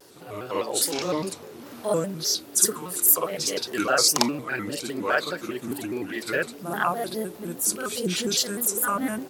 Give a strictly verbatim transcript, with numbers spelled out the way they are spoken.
herausfordernd und zukunftsorientiert. Wir leisten einen wichtigen Beitrag für die künftige Mobilität. Man arbeitet mit super vielen Schnittstellen zusammen.